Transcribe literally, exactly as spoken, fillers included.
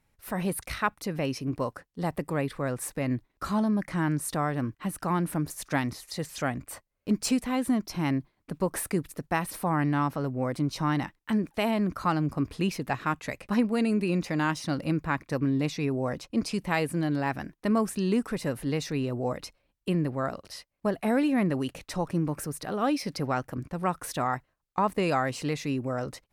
For his captivating book, Let the Great World Spin, Colum McCann's stardom has gone from strength to strength. In two thousand ten, the book scooped the Best Foreign Novel Award in China, and then Colum completed the hat-trick by winning the International Impact Dublin Literary Award in two thousand eleven, the most lucrative literary award in the world. Well, earlier in the week, Talking Books was delighted to welcome the rock star of the Irish literary world,